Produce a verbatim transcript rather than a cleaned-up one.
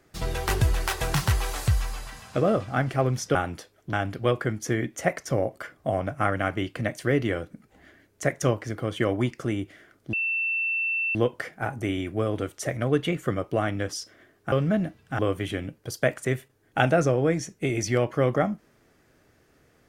Hello, I'm Callum Stubbs, and welcome to Tech Talk on R N I V Connect Radio. Tech Talk is, of course, your weekly look at the world of technology from a blindness, and low vision perspective. And as always, it is your programme.